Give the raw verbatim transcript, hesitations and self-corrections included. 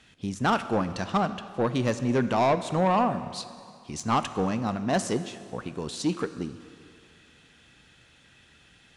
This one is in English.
He's not going to hunt, for he has neither dogs nor arms. He's not going on a message, for he goes secretly.